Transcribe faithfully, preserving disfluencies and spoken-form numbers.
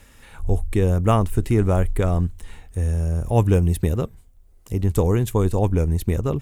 Och eh, bland annat för att tillverka eh, avlövningsmedel. Agent Orange var ju ett avlövningsmedel